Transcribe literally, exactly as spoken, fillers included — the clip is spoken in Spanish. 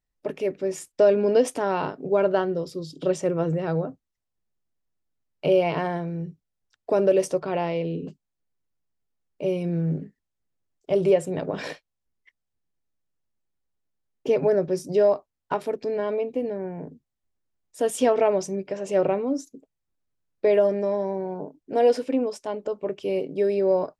porque pues todo el mundo está guardando sus reservas de agua eh, am, cuando les tocará el, em, el día sin agua. Que bueno, pues yo afortunadamente no, o sea, sí ahorramos, en mi casa sí ahorramos, pero no, no lo sufrimos tanto porque yo vivo